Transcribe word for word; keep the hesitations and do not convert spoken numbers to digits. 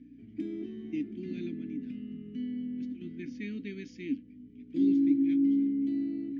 de toda la humanidad. Nuestro deseo debe ser que todos tengamos